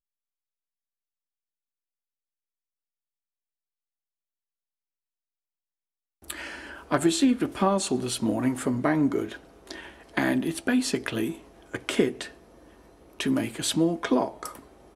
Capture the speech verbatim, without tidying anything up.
I've received a parcel this morning from Banggood, and it's basically a kit to make a small clock.